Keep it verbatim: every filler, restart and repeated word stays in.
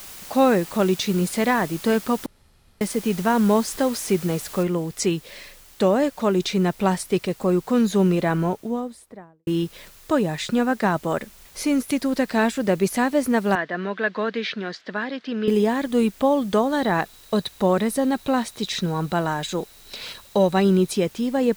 O kojoj količini se radi? To je poput pedeset dva mosta u Sidnejskoj luci. To je količina plastike koju konzumiramo u Australiji, pojašnjava Gabor. S instituta kažu da bi savezna vlada mogla godišnje ostvariti milijardu i pol dolara od poreza na plastičnu ambalažu. Ova inicijativa je